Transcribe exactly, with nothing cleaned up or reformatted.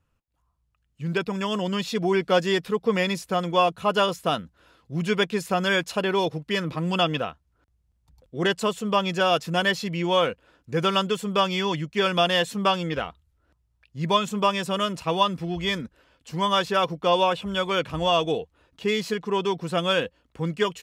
윤 대통령은 오는 십오일까지 투르크메니스탄과 카자흐스탄, 우즈베키스탄을 차례로 국빈 방문합니다. 올해 첫 순방이자 지난해 십이월 네덜란드 순방 이후 육 개월 만에 순방입니다. 이번 순방에서는 자원 부국인 중앙아시아 국가와 협력을 강화하고 K 실크로드 구상을 본격